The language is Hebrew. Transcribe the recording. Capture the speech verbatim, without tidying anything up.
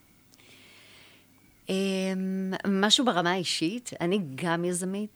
משהו ברמה האישית, אני גם יזמית,